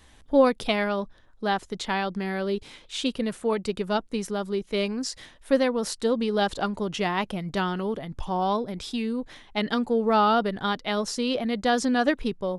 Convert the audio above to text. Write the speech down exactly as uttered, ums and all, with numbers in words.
"Poor Carol," laughed the child merrily. "She can afford to give up these lovely things, for there will still be left Uncle Jack and Donald and Paul and Hugh and Uncle Rob and Aunt Elsie and a dozen other people